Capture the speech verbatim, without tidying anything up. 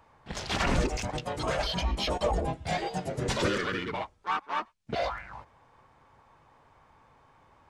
Ready to